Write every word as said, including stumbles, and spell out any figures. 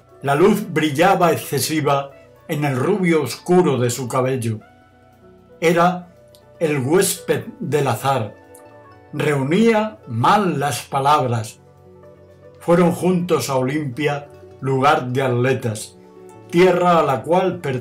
La luz brillaba excesiva en el rubio oscuro de su cabello. Era el huésped del azar. Reunía mal las palabras. Fueron juntos a Olimpia, lugar de atletas, tierra a la cual pertenecía.